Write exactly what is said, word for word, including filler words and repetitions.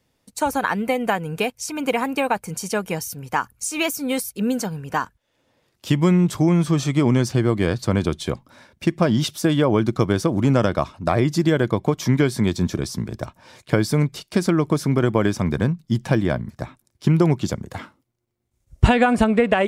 쳐선 안 된다는 게 시민들의 한결같은 지적이었습니다. 씨비에스 뉴스 임민정입니다. 기분 좋은 소식이 오늘 새벽에 전해졌죠. 피파 이십 세 이하 월드컵에서 우리나라가 나이지리아를 꺾고 준결승에 진출했습니다. 결승 티켓을 놓고 승부를 벌일 상대는 이탈리아입니다. 김동욱 기자입니다. 팔 강 상대 나이